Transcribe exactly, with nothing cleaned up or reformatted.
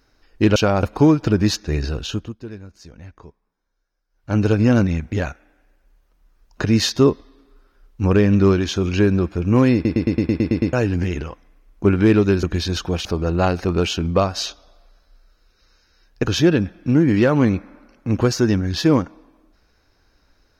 e lasciar coltre distesa su tutte le nazioni. Ecco, andrà via la nebbia. Cristo, morendo e risorgendo per noi, ha il velo, quel velo del che si è squastrato dall'alto verso il basso. Ecco, Signore, noi viviamo in, in questa dimensione.